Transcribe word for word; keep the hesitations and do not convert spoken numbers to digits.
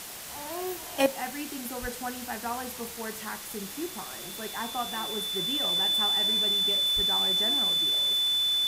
if everything's over twenty-five dollars before tax and coupons. Like, I thought that was the deal. That's how everybody gets the Dollar General deals.